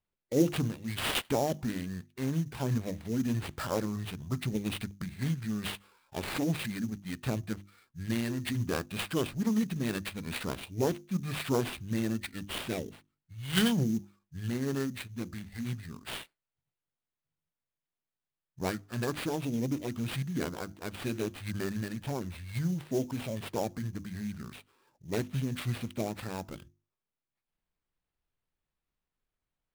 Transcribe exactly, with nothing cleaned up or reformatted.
ultimately stopping any kind of avoidance patterns and ritualistic behaviors associated with the attempt of managing that distress. We don't need to manage the distress. Let the distress manage itself. You manage the behaviors. Right? And that sounds a little bit like O C D. I've, I've said that to you many, many times. You focus on stopping the behaviors. Let the intrusive thoughts happen.